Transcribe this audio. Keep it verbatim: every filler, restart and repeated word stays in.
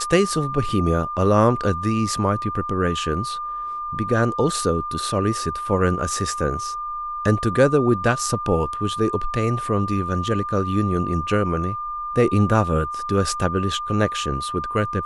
States of Bohemia, alarmed at these mighty preparations, began also to solicit foreign assistance, and together with that support which they obtained from the Evangelical Union in Germany, they endeavored to establish connections with Greater